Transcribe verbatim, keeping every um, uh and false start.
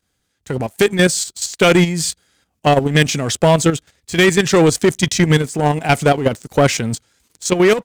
Talk about fitness, studies. Uh, we mentioned our sponsors. Today's intro was fifty-two minutes long. After that, we got to the questions. So we open